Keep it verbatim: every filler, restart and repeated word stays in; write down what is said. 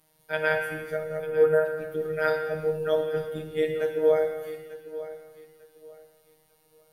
Anar fins a una dona i tornar amb un nou contingent de croats.